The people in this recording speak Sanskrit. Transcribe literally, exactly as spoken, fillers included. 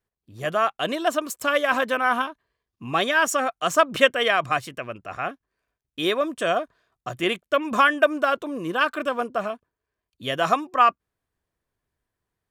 यदा अनिलसंस्थायाः जनाः मया सह असभ्यतया भाषितवन्तः, एवं च अतिरिक्तं भाण्डं दातुं निराकृतवन्तः, यदहं प्राप्तवान्।